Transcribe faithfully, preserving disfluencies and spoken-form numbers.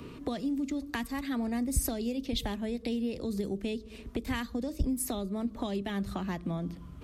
با این وجود قطر همانند سایر کشورهای غیر عضو اوپک به تعهدات این سازمان پایبند خواهد ماند.